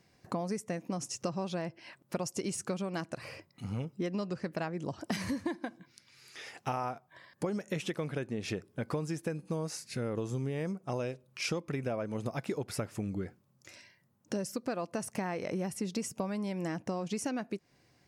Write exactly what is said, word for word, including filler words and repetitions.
konzistentnosť toho, že proste ísť s kožou na trh. Uh-huh. Jednoduché pravidlo. A poďme ešte konkrétnejšie. Konzistentnosť rozumiem, ale čo pridávať možno? Aký obsah funguje? To je super otázka. Ja si vždy spomeniem na to. Vždy sa ma pýtam